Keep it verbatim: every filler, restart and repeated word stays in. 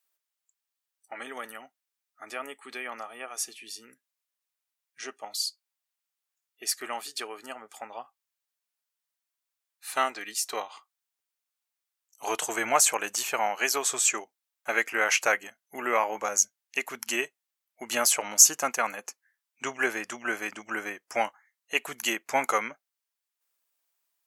En m'éloignant, un dernier coup d'œil en arrière à cette usine, je pense. Est-ce que l'envie d'y revenir me prendra ? Fin de l'histoire. Retrouvez-moi sur les différents réseaux sociaux avec le hashtag ou le arrobase écoute-gay ou bien sur mon site internet w w w point écoute gay point com.